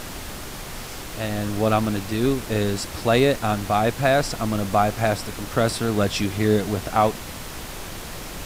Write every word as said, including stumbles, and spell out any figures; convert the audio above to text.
And what I'm going to do is play it on bypass. I'm going to bypass the compressor, let you hear it without